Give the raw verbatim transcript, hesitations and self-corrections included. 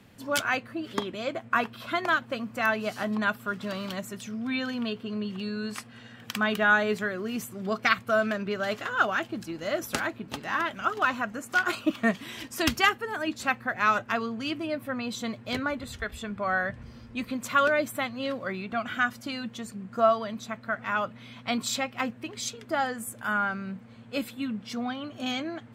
What I created. I cannot thank Dahlia enough for doing this. It's really making me use my dies, or at least look at them and be like, oh, I could do this, or I could do that, and oh, I have this die. So definitely check her out. I will leave the information in my description bar. You can tell her I sent you, or you don't have to. Just go and check her out and check. I think she does, um, if you join in